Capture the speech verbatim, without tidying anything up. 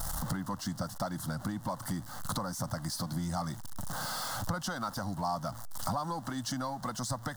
pripočítať tarifné príplatky, ktoré sa takisto dvíhali. Prečo je na ťahu vláda? Hlavnou príčinou, prečo sa pek